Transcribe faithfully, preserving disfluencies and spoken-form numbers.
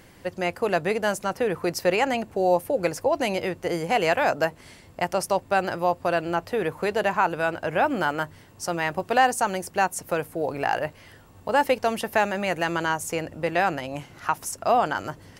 Med Kullabygdens naturskyddsförening på fågelskådning ute i Helgaröd. Ett av stoppen var på den naturskyddade halvön Rönnen som är en populär samlingsplats för fåglar. Och där fick de tjugofem medlemmarna sin belöning, havsörnen.